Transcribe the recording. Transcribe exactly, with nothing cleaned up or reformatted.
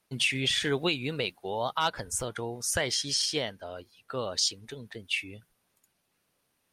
镇区是位于美国阿肯色州塞西县的一个行政镇区。